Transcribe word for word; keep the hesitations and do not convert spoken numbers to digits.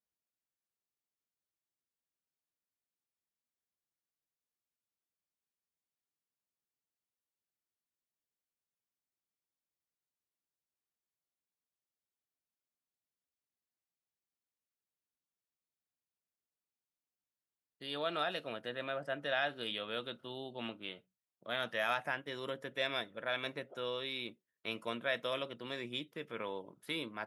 Sí, bueno, dale, como este tema es bastante largo y yo veo que tú como que, bueno, te da bastante duro este tema. Yo realmente estoy en contra de todo lo que tú me dijiste, pero sí, más